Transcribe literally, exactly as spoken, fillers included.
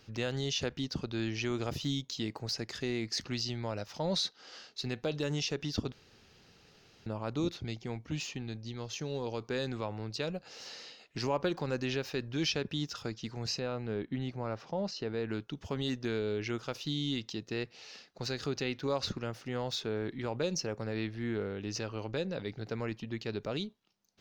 dernier chapitre de géographie qui est consacré exclusivement à la France. Ce n'est pas le dernier chapitre, il y en aura d'autres, mais qui ont plus une dimension européenne, voire mondiale. Je vous rappelle qu'on a déjà fait deux chapitres qui concernent uniquement la France. Il y avait le tout premier de géographie qui était consacré au territoire sous l'influence urbaine. C'est là qu'on avait vu les aires urbaines, avec notamment l'étude de cas de Paris.